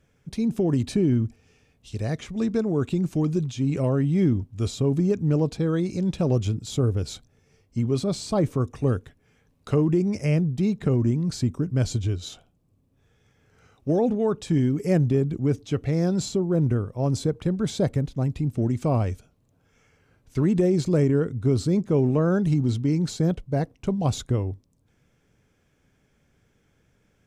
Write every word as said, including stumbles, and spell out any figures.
nineteen forty-two, he had actually been working for the G R U, the Soviet Military Intelligence Service. He was a cipher clerk, coding and decoding secret messages. World War Two ended with Japan's surrender on September second, nineteen forty-five. Three days later, Gouzenko learned he was being sent back to Moscow.